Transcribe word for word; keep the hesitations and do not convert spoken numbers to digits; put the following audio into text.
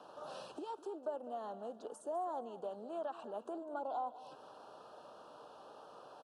يأتي البرنامج ساندا لرحلة المرأة